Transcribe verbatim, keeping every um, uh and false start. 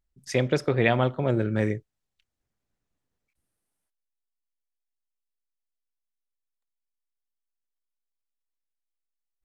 Siempre escogería a Malcolm el del medio.